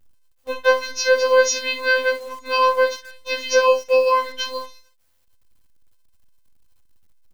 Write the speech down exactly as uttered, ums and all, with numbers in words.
Und das ist ja so, als wegen einer guten Arbeit, die Wiederaufbau angetan.